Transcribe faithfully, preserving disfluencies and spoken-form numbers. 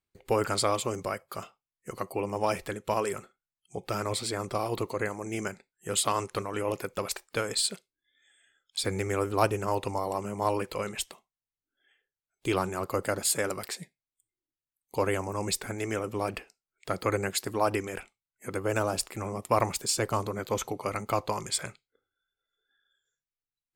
poikansa asuinpaikkaa, joka kuulemma vaihteli paljon, mutta hän osasi antaa autokorjaamon nimen, jossa Anton oli oletettavasti töissä. Sen nimi oli Vladin automaalaamien mallitoimisto. Tilanne alkoi käydä selväksi. Korjaamon omistajan nimi oli Vlad, tai todennäköisesti Vladimir, joten venäläisetkin olivat varmasti sekaantuneet oskukoiran katoamiseen.